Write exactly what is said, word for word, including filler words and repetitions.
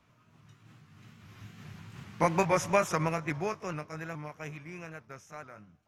Pagbabasbas sa mga deboto ng kanilang mga kahilingan at dasalan